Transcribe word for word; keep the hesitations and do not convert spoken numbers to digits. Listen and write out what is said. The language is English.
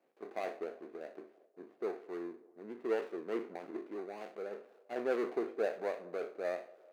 the podcast is active. It's still free, and you can actually make money if you want, but I, I never push that button, but uh,